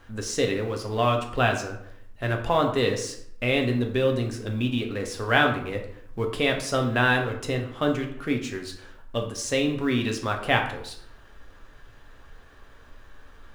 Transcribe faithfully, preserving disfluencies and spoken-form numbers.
the city. It was a large plaza, and upon this, and in the buildings immediately surrounding it, were camped some nine or ten hundred creatures of the same breed as my captors.